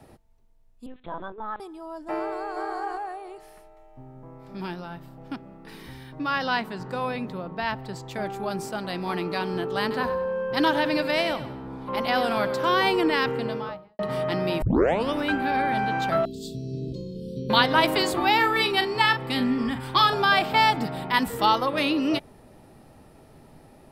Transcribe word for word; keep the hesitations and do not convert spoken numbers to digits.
You've done a lot in your life. My life. My life is going to a Baptist church one Sunday morning down in Atlanta and not having a veil, and Eleanor tying a napkin to my head and me following her into church. My life is wearing a napkin on my head and following